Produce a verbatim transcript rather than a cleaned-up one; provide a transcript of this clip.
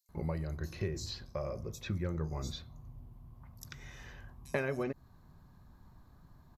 well, my younger kids, uh, the two younger ones. And I went